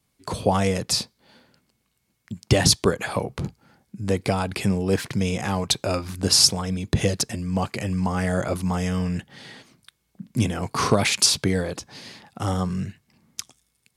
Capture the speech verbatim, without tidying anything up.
quiet, desperate hope that God can lift me out of the slimy pit and muck and mire of my own, you know, crushed spirit. Um,